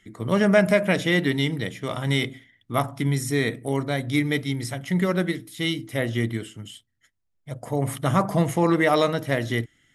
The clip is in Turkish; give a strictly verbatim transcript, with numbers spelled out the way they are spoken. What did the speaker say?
bir konu. Hocam ben tekrar şeye döneyim de şu hani vaktimizi orada girmediğimiz çünkü orada bir şey tercih ediyorsunuz. Ya konf- daha konforlu bir alanı tercih